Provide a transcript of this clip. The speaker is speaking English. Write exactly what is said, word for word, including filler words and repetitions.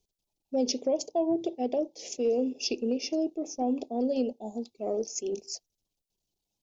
When she crossed over to adult film, she initially performed only in all-girl scenes.